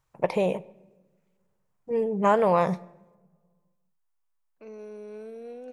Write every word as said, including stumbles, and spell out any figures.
ประเทศอืมแล้วหนูอ่ะอืม